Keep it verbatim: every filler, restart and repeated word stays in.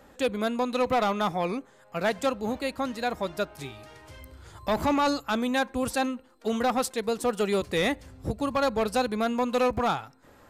বিমানবন্দৰৰ পৰা ৰাওনা হ'ল ৰাজ্যৰ বহুকেইখন জিলাৰ হজযাত্ৰী। অসম আল আমিনা টুৰছ এণ্ড উমৰাহ ট্ৰেভেলছৰ জৰিয়তে শুকুৰবাৰে বৰঝাৰ বিমানবন্দৰৰ পৰা